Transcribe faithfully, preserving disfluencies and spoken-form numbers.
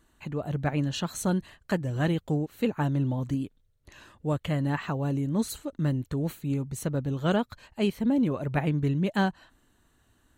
واحد وأربعين شخصا قد غرقوا في العام الماضي، وكان حوالي نصف من توفي بسبب الغرق أي ثمانية وأربعين بالمئة